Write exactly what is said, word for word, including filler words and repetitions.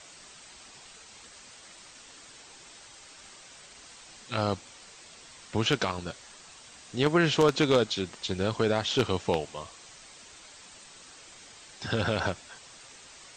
呃，不是刚的。你又不是说这个只只能回答是和否吗？呵呵呵。